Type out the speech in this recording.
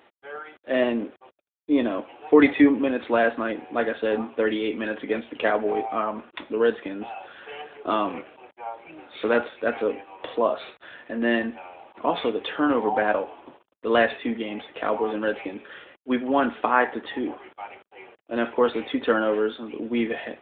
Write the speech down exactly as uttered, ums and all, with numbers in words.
And, you know, forty-two minutes last night, like I said, thirty-eight minutes against the Cowboys, um, the Redskins. Um, so that's that's a plus. And then also the turnover battle, the last two games, the Cowboys and Redskins, we've won five to two. And of course, the two turnovers, we've